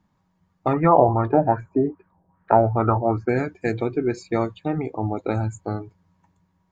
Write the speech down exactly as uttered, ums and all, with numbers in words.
آیا آماده هستید؟ در حال حاضر تعداد بسیار کمی آماده هستند.